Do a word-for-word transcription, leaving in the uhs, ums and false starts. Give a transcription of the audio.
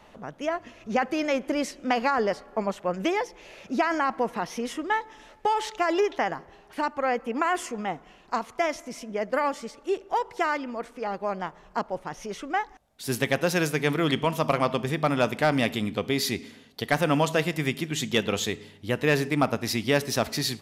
γιατί είναι οι τρεις μεγάλες ομοσπονδίες, για να αποφασίσουμε πώς καλύτερα θα προετοιμάσουμε αυτές τις συγκεντρώσεις ή όποια άλλη μορφή αγώνα αποφασίσουμε. Στις δεκατέσσερις Δεκεμβρίου, λοιπόν, θα πραγματοποιηθεί πανελλαδικά μια κινητοποίηση και κάθε νομός θα έχει τη δική του συγκέντρωση για τρία ζητήματα: της υγείας, της αυξήσης